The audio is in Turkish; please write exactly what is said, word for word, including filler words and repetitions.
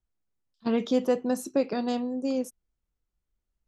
Hareket etmesi pek önemli değil.